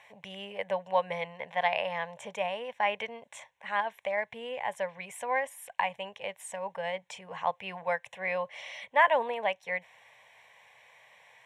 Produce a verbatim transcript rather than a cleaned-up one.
be the woman that I am today if I didn't have therapy as a resource. I think it's so good to help you work through not only like your